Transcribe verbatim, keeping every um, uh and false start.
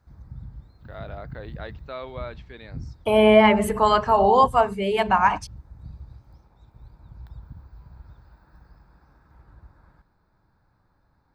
Caraca, aí, aí que tá a diferença. É, aí você coloca ovo, aveia, bate.